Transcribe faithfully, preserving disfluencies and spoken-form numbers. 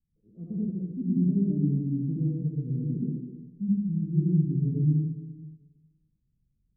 En fait, ça tout dépend de comment tu vas travailler. Si tu veux une